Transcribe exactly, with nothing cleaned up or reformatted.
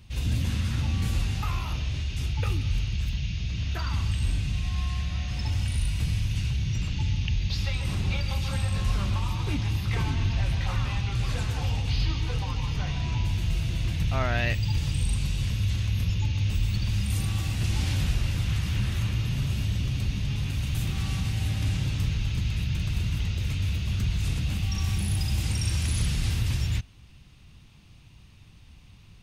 Alright.